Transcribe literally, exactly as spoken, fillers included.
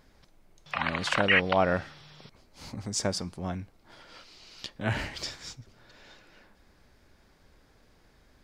Alright, let's try the water. Let's have some fun. Alright.